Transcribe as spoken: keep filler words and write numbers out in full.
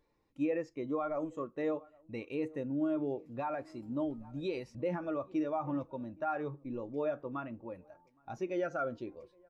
¿Quieres que yo haga un sorteo de este nuevo Galaxy Note diez? Déjamelo aquí debajo en los comentarios y lo voy a tomar en cuenta. Así que ya saben, chicos,